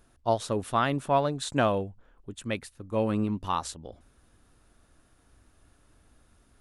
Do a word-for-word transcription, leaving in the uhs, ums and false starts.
Also fine falling snow, which makes the going impossible.